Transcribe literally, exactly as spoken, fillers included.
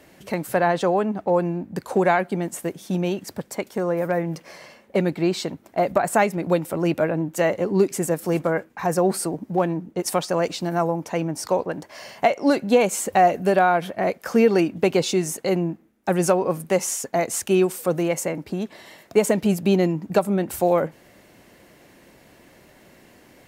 King Farage on, on the core arguments that he makes, particularly around immigration. Uh, but a seismic win for Labour, and uh, it looks as if Labour has also won its first election in a long time in Scotland. Uh, look, yes, uh, there are uh, clearly big issues in a result of this uh, scale for the S N P. The S N P has been in government for